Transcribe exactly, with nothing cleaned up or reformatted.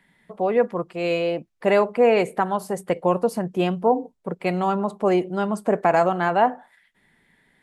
apoyo porque creo que estamos este, cortos en tiempo, porque no hemos podido, no hemos preparado nada.